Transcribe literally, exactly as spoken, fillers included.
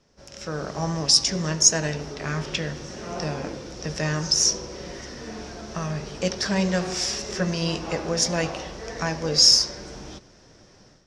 For almost two months that I looked after the, the vamps, uh, it kind of, for me, it was like I was